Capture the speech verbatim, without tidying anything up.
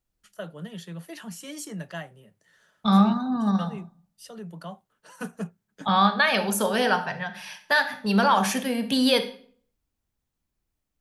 在国内是一个非常先进的概念，所以效哦。率效率不高。哦，那也无所谓了，反正那你们老师对于毕业